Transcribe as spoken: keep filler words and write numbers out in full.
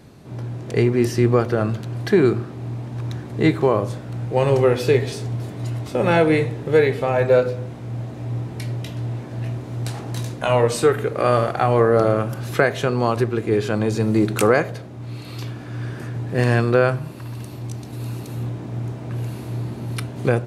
A B C button two equals one over six. So now we verify that our circle, uh, our uh, fraction multiplication is indeed correct, and uh, that